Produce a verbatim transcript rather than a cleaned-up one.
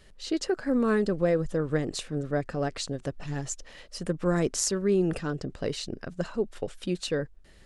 She took her mind away with a wrench from the recollection of the past to the bright, serene contemplation of the hopeful future.